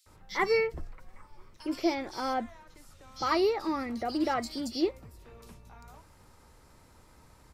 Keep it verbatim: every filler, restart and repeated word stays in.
Ever, you can uh, buy it on w dot g g.